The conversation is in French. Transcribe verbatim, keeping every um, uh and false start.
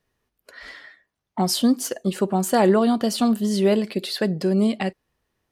Ensuite, il faut penser à l'orientation visuelle que tu souhaites donner à